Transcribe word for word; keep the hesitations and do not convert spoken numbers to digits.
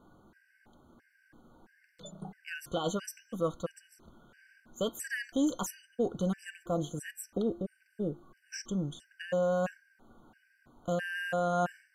Das gleiche, was du gesagt hast. Setz die. Achso, den hab ich gar nicht gesetzt. Oh, oh, oh. Stimmt. Äh. Äh.